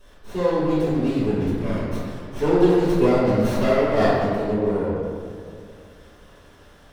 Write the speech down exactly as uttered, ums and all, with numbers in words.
So we can leave when we can. Building is done and start back into the world.